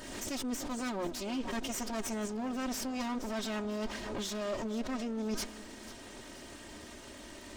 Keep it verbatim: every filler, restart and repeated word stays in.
Jesteśmy spoza Łodzi, takie sytuacje nas bulwersują, uważamy, że nie powinny mieć